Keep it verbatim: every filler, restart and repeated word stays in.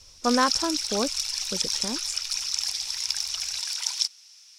From that time forth, was it chance?